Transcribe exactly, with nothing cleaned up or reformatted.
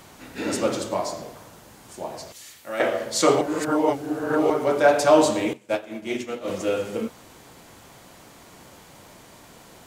as much as possible. Flies. All right. So what that tells me, that engagement of the, the